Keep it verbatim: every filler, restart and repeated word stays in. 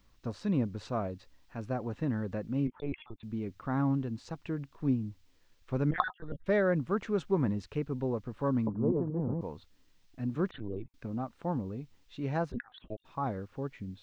Dulcinea, besides, has that within her that made her able to be a crowned and sceptred queen, for the merit of a fair and virtuous woman is capable of performing greater miracles, and virtually, though not formally, she has higher fortunes.